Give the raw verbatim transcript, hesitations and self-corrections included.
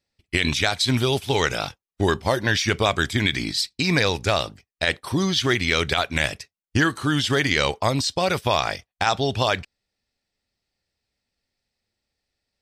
In Jacksonville, Florida. For partnership opportunities, email Doug at cruise radio dot net. Hear Cruise Radio on Spotify, Apple Podcasts.